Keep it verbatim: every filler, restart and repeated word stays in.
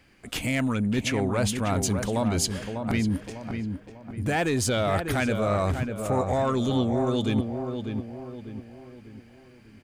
Cameron Mitchell Cameron Restaurants Mitchell in Columbus. In Columbus. I mean, I mean, that is a that kind, is of a, kind of a for our little world in. World in